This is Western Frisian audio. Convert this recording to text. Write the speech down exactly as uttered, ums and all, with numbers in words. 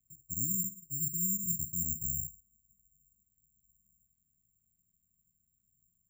Ries of een combinaasje fan die twee?